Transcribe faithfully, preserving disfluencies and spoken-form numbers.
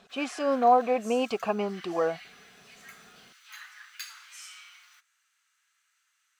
She soon ordered me to come in to her.